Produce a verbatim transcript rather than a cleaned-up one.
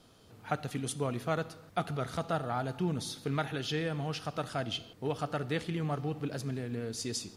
حتى في الأسبوع اللي فات أكبر خطر على تونس في المرحلة الجاية ما هوش خطر خارجي، هو خطر داخلي ومربوط بالأزمة السياسية.